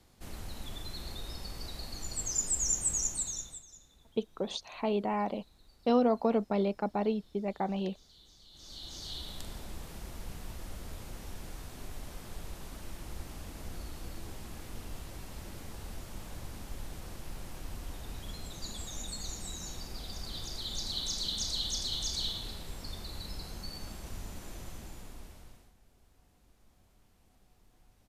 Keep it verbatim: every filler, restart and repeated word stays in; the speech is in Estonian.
Pikkust häid ääri, eurokorvpalli gabariitidega mehi.